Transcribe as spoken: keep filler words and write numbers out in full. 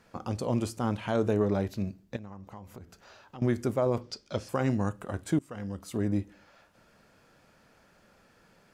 and to understand how they relate in, in armed conflict. And we've developed a framework, or two frameworks really,